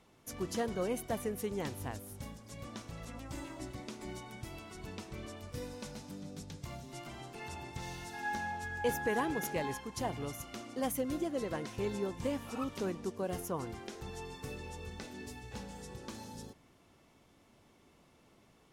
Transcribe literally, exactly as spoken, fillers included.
escuchando estas enseñanzas. Esperamos que al escucharlos, la semilla del Evangelio dé fruto en tu corazón.